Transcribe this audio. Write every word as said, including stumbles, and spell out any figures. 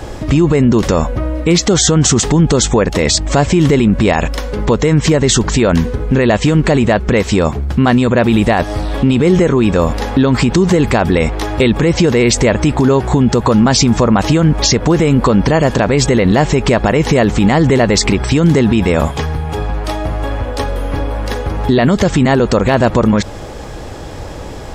Più venduto. Estos son sus puntos fuertes: fácil de limpiar, potencia de succión, relación calidad-precio, maniobrabilidad, nivel de ruido, longitud del cable. El precio de este artículo, junto con más información, se puede encontrar a través del enlace que aparece al final de la descripción del vídeo. La nota final otorgada por nuestro